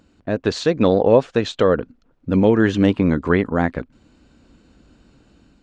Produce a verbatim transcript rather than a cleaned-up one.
At the signal, off they started, the motors making a great racket.